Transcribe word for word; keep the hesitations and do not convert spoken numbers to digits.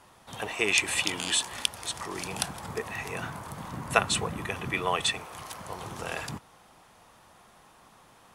And here's your fuse, this green bit here. That's what you're going to be lighting on them there.